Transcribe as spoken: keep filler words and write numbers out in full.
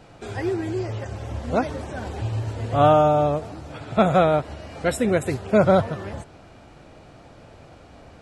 Are you really a huh? Uh, resting, resting.